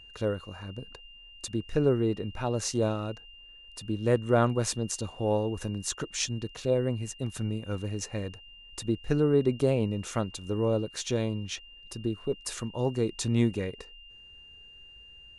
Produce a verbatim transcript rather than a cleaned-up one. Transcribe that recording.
clerical habit, to be pilloried in Palace Yard, to be led round Westminster Hall with an inscription declaring his infamy over his head, to be pilloried again in front of the Royal Exchange, to be whipped from Aldgate to Newgate.